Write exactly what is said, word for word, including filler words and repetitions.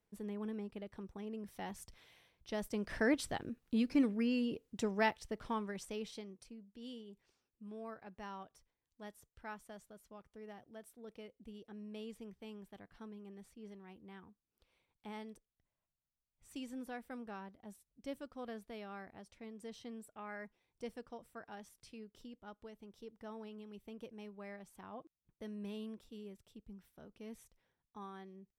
and they want to make it a complaining fest, just encourage them. You can redirect the conversation to be more about, let's process, let's walk through that. Let's look at the amazing things that are coming in the season right now. And seasons are from God. As difficult as they are, as transitions are difficult for us to keep up with and keep going, and we think it may wear us out, the main key is keeping focused on